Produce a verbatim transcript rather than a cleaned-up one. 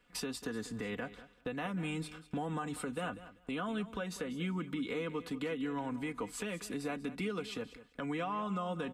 access to this data, then that means more money for them. The only place that you would be able to get your own vehicle fixed is at the dealership, and we all know that